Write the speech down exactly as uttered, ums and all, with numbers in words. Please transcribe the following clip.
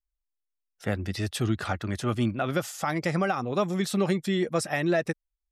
werden wir diese Zurückhaltung jetzt überwinden. Aber wir fangen gleich mal an, oder? Wo willst du noch irgendwie was einleiten?